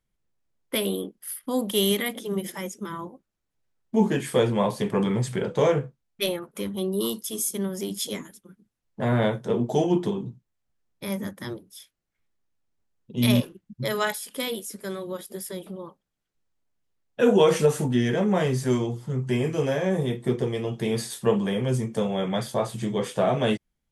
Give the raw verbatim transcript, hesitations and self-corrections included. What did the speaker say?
Tem fogueira que me faz mal. Por que te faz mal sem problema respiratório? Tenho, tenho rinite, sinusite e asma. Ah, tá, o combo todo. Exatamente. E É, eu acho que é isso que eu não gosto do São João. eu gosto da fogueira, mas eu entendo, né? É porque eu também não tenho esses problemas, então é mais fácil de gostar, mas